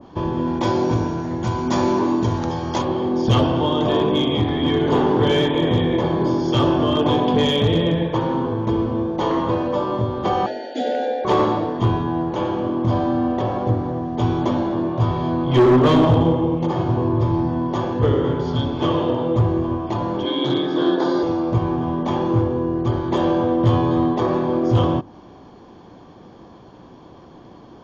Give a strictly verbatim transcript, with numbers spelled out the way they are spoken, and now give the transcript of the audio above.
Someone to hear your prayers, someone to care. Your own personal Jesus. Some